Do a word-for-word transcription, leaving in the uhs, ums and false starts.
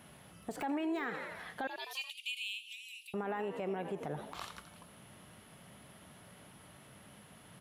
Mas kaminnya. Kalau malangi kamera kita lah.